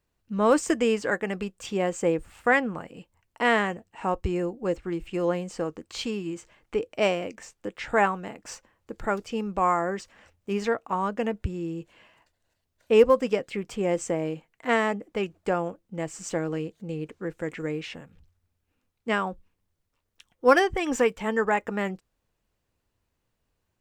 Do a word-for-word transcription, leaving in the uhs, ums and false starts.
Most of these are going to be T S A friendly and help you with refueling. So the cheese, the eggs, the trail mix, the protein bars, these are all going to be able to get through T S A, and they don't necessarily need refrigeration. Now, one of the things I tend to recommend